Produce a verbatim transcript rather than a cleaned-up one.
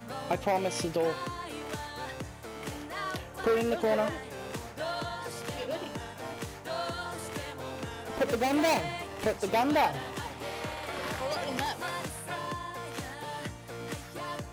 I promise the door. Put it in the corner. Put the gun down. Put the gun down.